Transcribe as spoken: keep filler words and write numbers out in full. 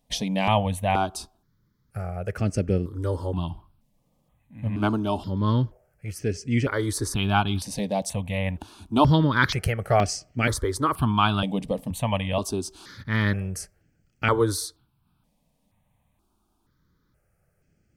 actually now was that uh, the concept of no homo. Mm-hmm. Remember no homo? I used to usually I used to say that. I used to say that's so gay. And no homo actually came across MySpace, not from my language, but from somebody else's. And I was